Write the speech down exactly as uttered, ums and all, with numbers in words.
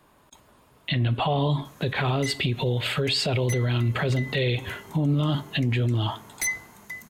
In Nepal, the Khas people first settled around present-day Humla and Jumla.